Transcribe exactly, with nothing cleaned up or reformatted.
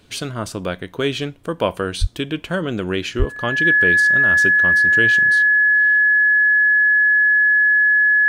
Pearson-Hasselbalch equation for buffers to determine the ratio of conjugate base and acid concentrations.